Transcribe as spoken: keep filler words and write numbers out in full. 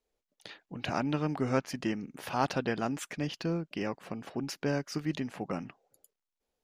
Unter anderem gehört sie dem „Vater der Landsknechte“, Georg von Frundsberg, sowie den Fuggern.